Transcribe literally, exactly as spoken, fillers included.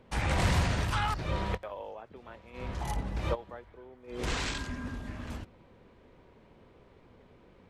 Yo, I threw my hand, dove right through me.